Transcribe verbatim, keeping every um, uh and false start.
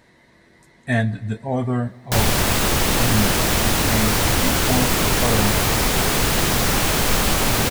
and the other of